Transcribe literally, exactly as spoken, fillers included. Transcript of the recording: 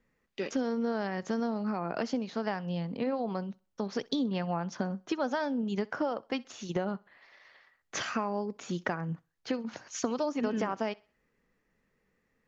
对，真的哎，真的很好哎，而且你说两年，因为我们都是一年完成，基本上你的课被挤得超级赶，就什么东西都加嗯，在